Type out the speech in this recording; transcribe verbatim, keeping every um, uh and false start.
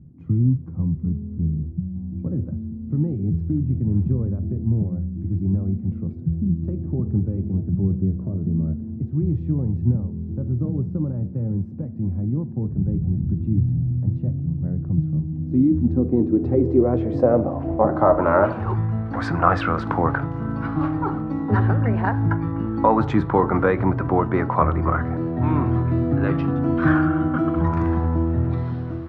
True comfort food. What is that? For me, it's food you can enjoy that bit more because you know you can trust it. Mm. Take pork and bacon with the Bord Bia quality mark. It's reassuring to know that there's always someone out there inspecting how your pork and bacon is produced and checking where it comes from. So you can tuck into a tasty rasher sambo or a carbonara or some nice roast pork. Not hungry, huh? Always choose pork and bacon with the Bord Bia quality mark. Mmm, legend.